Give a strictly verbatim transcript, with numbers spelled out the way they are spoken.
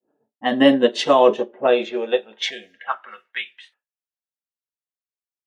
and then the charger plays you a little tune, couple of beeps.